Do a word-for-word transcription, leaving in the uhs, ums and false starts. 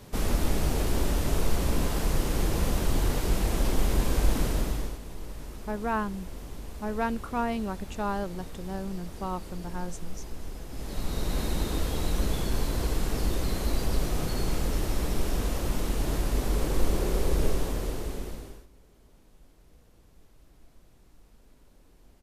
I ran. I ran crying like a child left alone and far from the houses.